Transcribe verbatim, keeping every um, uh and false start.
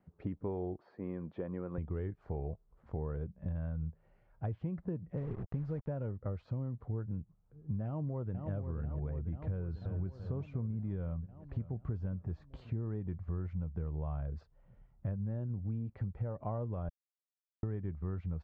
people seem genuinely grateful for it. And I think that uh, things like that are, are so important now more than now ever more, in a way, because uh, with social media, people present this curated version of their lives, and then we compare our lives to a curated version of